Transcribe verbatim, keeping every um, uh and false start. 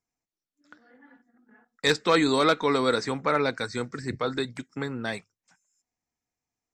Esto ayudó a la colaboración para la canción principal de Judgment Night.